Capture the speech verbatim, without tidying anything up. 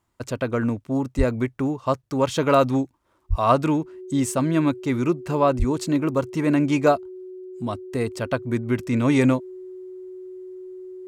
ಚಟಗಳ್ನೂ ಪೂರ್ತಿಯಾಗ್ ಬಿಟ್ಟು ಹತ್ತ್ ವರ್ಷಗಳಾದ್ವು, ಆದ್ರೂ ಈ ಸಂಯಮಕ್ಕೆ ವಿರುದ್ಧವಾದ್ ಯೋಚ್ನೆಗಳ್ ಬರ್ತಿವೆ ನಂಗೀಗ. ಮತ್ತೆ ಚಟಕ್ ಬಿದ್ಬಿಡ್ತೀನೋ ಏನೋ.